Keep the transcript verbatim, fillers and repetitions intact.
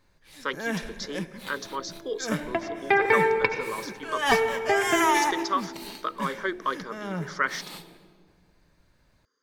Thank you to the team and to my support circle for all the help over the last few months. It's been tough, but I hope I can be refreshed